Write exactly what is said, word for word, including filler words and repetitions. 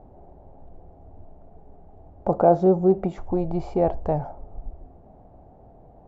покажи выпечку и десерты